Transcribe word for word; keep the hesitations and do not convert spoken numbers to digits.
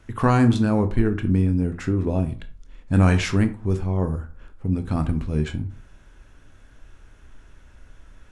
Crimes now appear to me in their true light, and I shrink with horror from the contemplation.